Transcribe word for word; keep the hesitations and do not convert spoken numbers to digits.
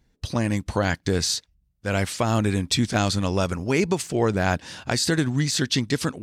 planning practice that I founded in two thousand eleven. Way before that, I started researching different